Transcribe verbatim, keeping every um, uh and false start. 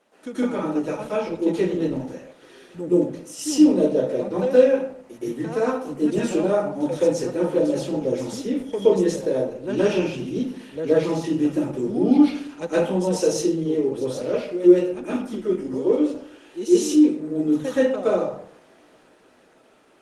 que par un détartrage au cabinet dentaire. Donc, si on a de la plaque dentaire et du tartre, et bien cela entraîne cette inflammation de la gencive. Premier stade, la gingivite. La gencive est un peu rouge, a tendance à saigner au brossage, peut être un petit peu douloureuse. Et si on ne traite pas